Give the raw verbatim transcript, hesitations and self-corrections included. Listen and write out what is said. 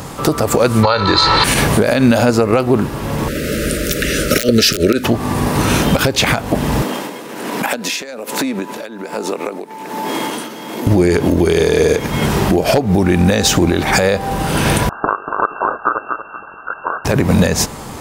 حطيتها فؤاد مهندس، لأن هذا الرجل رغم شهرته ما خدش حقه. محدش يعرف طيبة قلب هذا الرجل و... و... وحبه للناس وللحياة. تحترم الناس،